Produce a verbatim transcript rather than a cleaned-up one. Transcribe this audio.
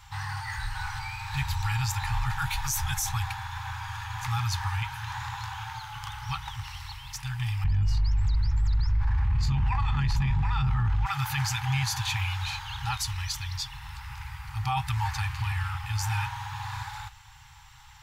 Dick's red is the color, because it's like, it's not as bright. But it's their game, I guess. So one of the nice things, one of the, or one of the things that needs to change, not so nice things, about the multiplayer is that